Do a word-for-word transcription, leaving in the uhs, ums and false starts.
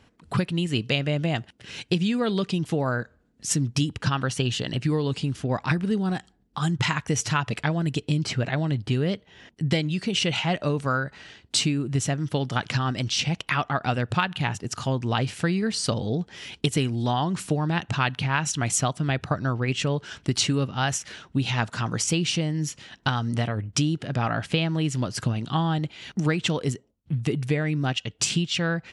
quick and easy. Bam, bam, bam. If you are looking for some deep conversation, if you are looking for, I really want to unpack this topic, I want to get into it, I want to do it, then you can should head over to the sevenfold dot com and check out our other podcast. It's called Life for Your Soul. It's a long format podcast. Myself and my partner, Rachel, the two of us, we have conversations um, that are deep about our families and what's going on. Rachel is very much a teacher.